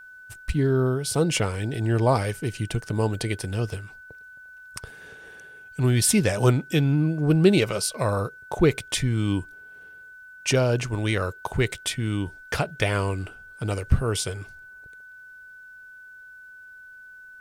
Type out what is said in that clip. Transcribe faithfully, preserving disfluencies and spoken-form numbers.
pure sunshine in your life if you took the moment to get to know them. And when we see that, when in when many of us are quick to judge, when we are quick to cut down another person,